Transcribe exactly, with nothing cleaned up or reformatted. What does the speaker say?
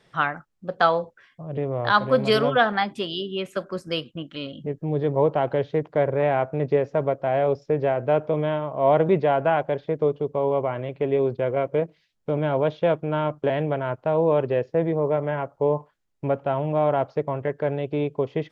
पहाड़। बताओ। अरे बाप रे, आपको जरूर मतलब आना चाहिए ये सब कुछ देखने के लिए। ये तो मुझे बहुत आकर्षित कर रहे हैं। आपने जैसा बताया उससे ज्यादा तो मैं और भी ज्यादा आकर्षित हो चुका हूँ अब आने के लिए उस जगह पे। तो मैं अवश्य अपना प्लान बनाता हूँ और जैसे भी होगा मैं आपको बताऊंगा और आपसे कांटेक्ट करने की कोशिश